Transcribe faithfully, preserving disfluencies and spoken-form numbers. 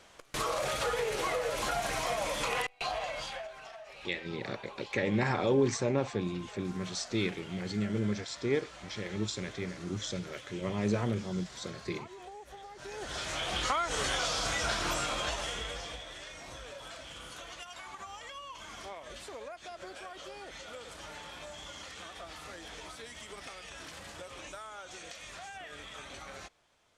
يعني كأنها أول سنة في ال- في الماجستير، لما عايزين يعملوا ماجستير مش هيعملوه في سنتين، يعملوه في سنة، لكن لو أنا عايز أعمل هعمل في سنتين.